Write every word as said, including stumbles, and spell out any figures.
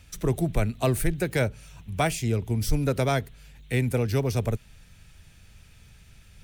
Us preocupen el fet de que baixi el consum de tabac entre els joves a partir